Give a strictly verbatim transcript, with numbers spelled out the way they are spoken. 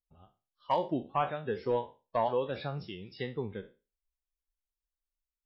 毫不夸张地说，保罗的伤情牵动着